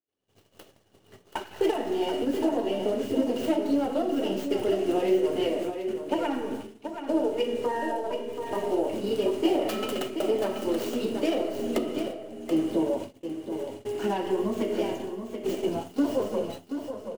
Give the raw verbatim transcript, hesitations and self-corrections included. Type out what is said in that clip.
普段ね、息子の弁当にするとき、最近はどんぶりにしてくれって言われるので、ご飯を弁当箱に入れて、レタスを敷いて、えっと、えっと、唐揚げを乗せて、乗せていってます。そうそうそう、そうそうそう。